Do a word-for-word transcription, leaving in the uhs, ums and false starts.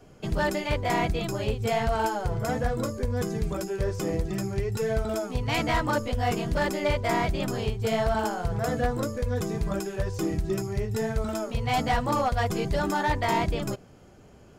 Gbadule dadi mo ijewo. Brother mo pinga ting gbadule seji mo ijewo. Minenda mo pinga ting gbadule dadi mo ijewo. Minenda mo pinga ting gbadule seji mo ijewo. Minenda mo wanga chitomora dadi mo.